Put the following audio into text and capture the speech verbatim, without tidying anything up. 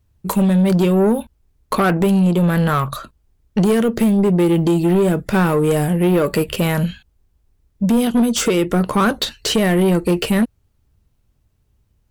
Kome me dyewo, kot be ngido manok. Lyeto piny be bedo digri apar wi aryo keken. Byek me cwer pa kot tye aryo keken.